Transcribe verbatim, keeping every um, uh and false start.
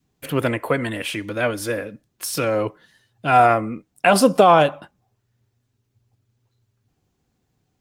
with an equipment issue, but that was it. So um, I also thought